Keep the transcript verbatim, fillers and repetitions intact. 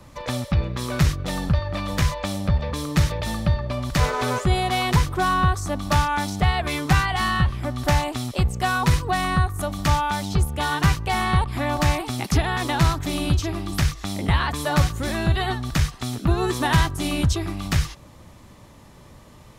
Sitting across the bar, staring right at her prey. It's going well so far, she's gonna get her way. Nocturnal creatures are not so prudent. The moon's my teacher.